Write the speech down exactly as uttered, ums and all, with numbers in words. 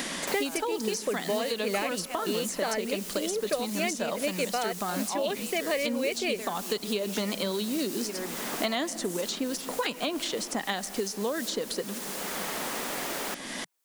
He told his friend that a correspondence had taken place between himself and Mister Bontemps, in which he thought that he had been ill-used, and as to which he was quite anxious to ask his lordship's advice.